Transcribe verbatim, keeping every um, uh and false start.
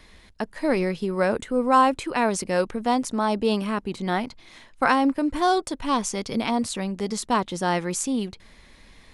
A courier, he wrote, who arrived two hours ago prevents my being happy tonight, for I am compelled to pass it in answering the dispatches I have received.